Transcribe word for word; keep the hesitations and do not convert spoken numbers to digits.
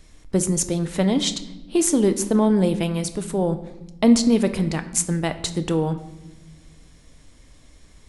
Business being finished, he salutes them on leaving as before, and never conducts them back to the door.